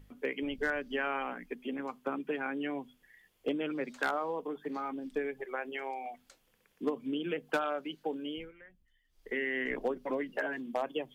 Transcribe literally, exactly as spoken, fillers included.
técnica ya que tiene bastantes años en el mercado, aproximadamente desde el año dos mil está disponible. Eh, hoy por hoy ya en varias